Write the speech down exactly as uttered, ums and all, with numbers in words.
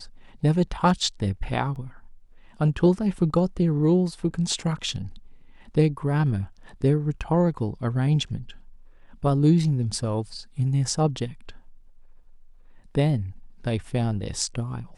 never touched their power until they forgot their rules for construction, their grammar, their rhetorical arrangement, by losing themselves in their subject. Then they found their style.